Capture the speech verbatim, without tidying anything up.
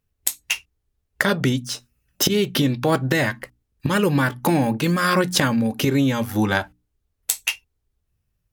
Kabic tye i kin pot dek ma lumak kongo gimaro camo ki ringo abula.